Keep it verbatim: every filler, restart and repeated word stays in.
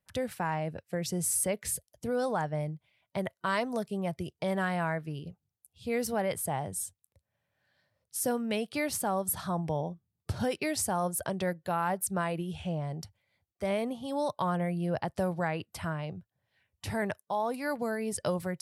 chapter five, verses six through eleven, and I'm looking at the N I R V. Here's what it says. So make yourselves humble, put yourselves under God's mighty hand. Then he will honor you at the right time. Turn all your worries over